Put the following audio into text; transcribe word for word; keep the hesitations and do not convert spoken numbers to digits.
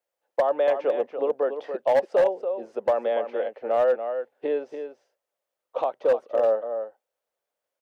bar manager at Little Bird also is the bar manager at Canard. His his cocktails are